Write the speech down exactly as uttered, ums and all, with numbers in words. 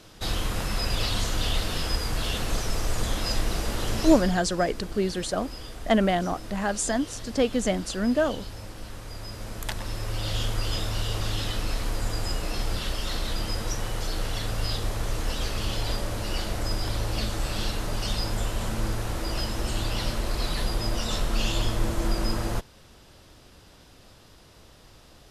A woman has a right to please herself, and a man ought to have sense to take his answer and go.